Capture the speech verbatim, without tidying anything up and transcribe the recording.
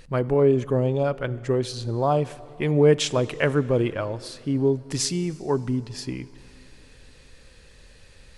My boy is growing up and rejoices in life, in which, like everybody else, he will deceive or be deceived.